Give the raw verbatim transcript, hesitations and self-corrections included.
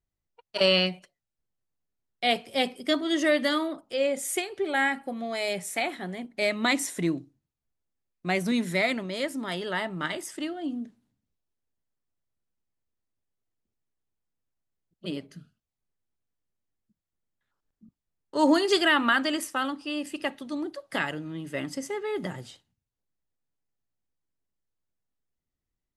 É, é, é, Campo do Jordão é sempre lá, como é serra, né? É mais frio. Mas no inverno mesmo, aí lá é mais frio ainda. Bonito. O ruim de Gramado, eles falam que fica tudo muito caro no inverno. Não sei se é verdade.